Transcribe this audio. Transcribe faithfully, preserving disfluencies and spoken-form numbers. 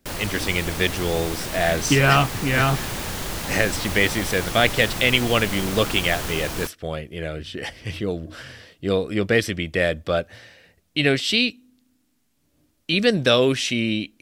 interesting individuals as yeah yeah as she basically says, if I catch any one of you looking at me at this point, you know, she, you'll you'll you'll basically be dead. But you know, she, even though she